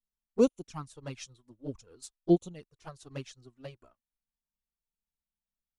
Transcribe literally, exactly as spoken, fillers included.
With the transformations of the waters, alternate the transformations of labor.